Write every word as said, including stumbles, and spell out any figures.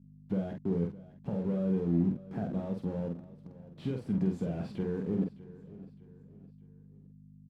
back with Paul Rudd and Patton Oswalt. Just a disaster. It,